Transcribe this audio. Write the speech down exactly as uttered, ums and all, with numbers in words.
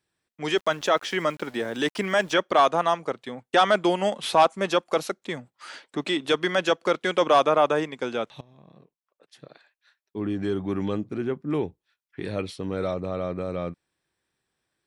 मुझे पंचाक्षरी मंत्र दिया है, लेकिन मैं जप राधा नाम करती हूँ, क्या मैं दोनों साथ में जप कर सकती हूँ? क्योंकि जब भी मैं जप करती हूँ तब राधा राधा ही निकल जाता है। हाँ, अच्छा है, थोड़ी देर गुरु मंत्र जप लो, फिर हर समय राधा राधा राधा